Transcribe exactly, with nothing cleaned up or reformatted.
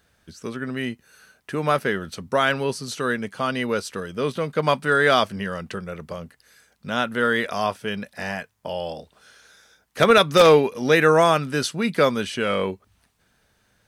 Those are going to be two of my favorites. A Brian Wilson story and a Kanye West story. Those don't come up very often here on Turned Out a Punk. Not very often at all. Coming up, though, later on this week on the show,